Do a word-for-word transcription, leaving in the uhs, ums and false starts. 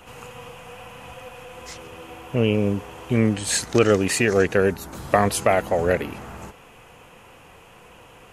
I mean, you can just literally see it right there. It's bounced back already.